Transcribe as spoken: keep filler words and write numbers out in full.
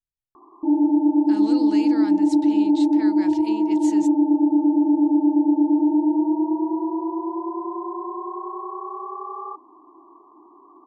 A little later on this page, paragraph eight, it says,